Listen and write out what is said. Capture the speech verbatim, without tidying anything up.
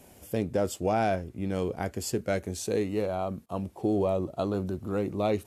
I think that's why, you know, I could sit back and say, yeah, I'm, I'm cool. I, I lived a great life.